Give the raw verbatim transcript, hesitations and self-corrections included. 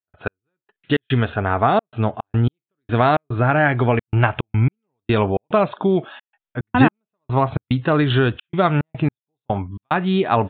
Tešíme sa na vás, no a niektorí z vás zareagovali na tú minulodielovú otázku, kde sme vás vlastne pýtali, že či vám nejakým spôsobom vadí alebo